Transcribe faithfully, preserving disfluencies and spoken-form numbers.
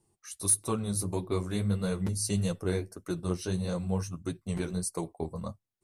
что столь незаблаговременное внесение проекта предложения может быть неверно истолковано.